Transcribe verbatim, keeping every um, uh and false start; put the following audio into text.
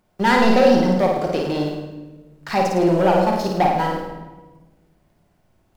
หน้านี้ก็เห็นทำตัวปกติดีใครจะไปรู้เราว่าเขาคิดแบบนั้น